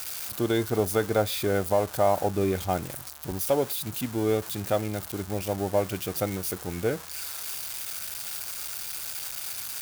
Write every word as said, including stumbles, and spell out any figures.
w których rozegra się walka o dojechanie. Pozostałe odcinki były odcinkami, na których można było walczyć o cenne sekundy.